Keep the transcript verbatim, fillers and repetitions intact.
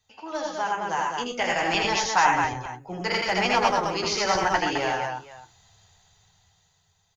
La pel·lícula es va rodar íntegrament a Espanya, concretament a la província d'Almeria.